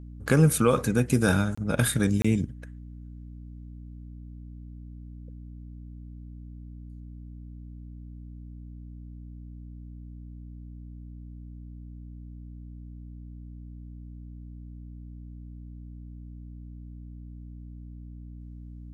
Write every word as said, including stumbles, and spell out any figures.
اتكلم في الوقت ده كده على اخر الليل.